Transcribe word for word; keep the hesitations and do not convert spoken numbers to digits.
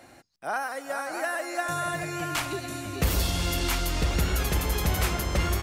Ay, ay, ay, ay.